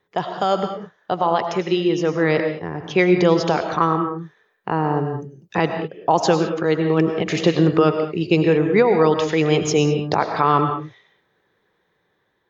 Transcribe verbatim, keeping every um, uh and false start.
the hub of all activity is over at uh, carrie dills dot com. Um, I'd also, for anyone interested in the book, you can go to real world freelancing dot com.